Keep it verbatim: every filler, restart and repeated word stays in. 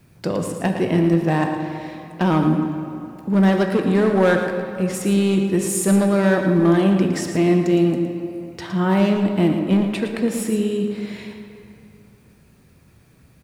At the end of that, um, when I look at your work, I see this similar mind-expanding time and intricacy